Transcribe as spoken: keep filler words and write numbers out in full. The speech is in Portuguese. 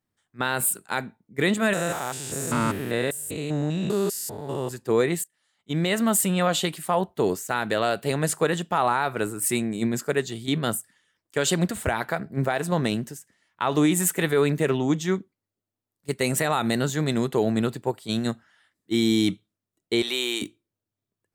Mas a grande maioria tem muitos compositores. E mesmo assim eu achei que faltou, sabe? Ela tem uma escolha de palavras, assim, e uma escolha de rimas que eu achei muito fraca em vários momentos. A Luísa escreveu o interlúdio, que tem, sei lá, menos de um minuto ou um minuto e pouquinho. E ele